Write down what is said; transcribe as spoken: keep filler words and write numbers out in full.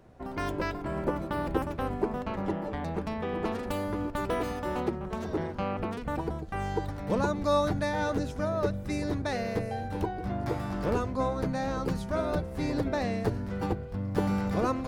Well, I'm going down this road feeling bad. Well, I'm going down this road feeling bad. Well, I'm